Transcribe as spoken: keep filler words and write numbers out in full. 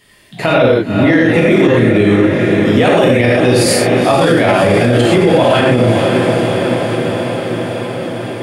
kind of weird hippie looking dude yelling at this other guy, and there's people behind him